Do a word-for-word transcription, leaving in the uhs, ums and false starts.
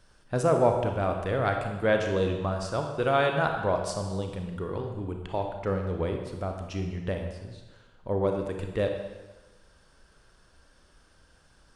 As I walked about there, I congratulated myself that I had not brought some Lincoln girl who would talk during the waits about the junior dances, or whether the cadet